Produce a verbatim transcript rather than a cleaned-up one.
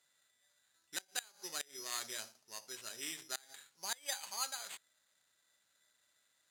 लगता है आपको भाई वो आ गया वापस आ, ही इज बैक भाई। हाँ ना